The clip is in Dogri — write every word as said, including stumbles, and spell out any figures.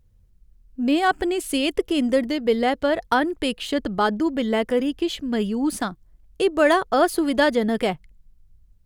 में अपने सेह्त केंदर दे बिल्लै पर अनपेक्षत बाद्धू बिल्लै करी किश मायूस आं, एह् बड़ा असुविधाजनक ऐ।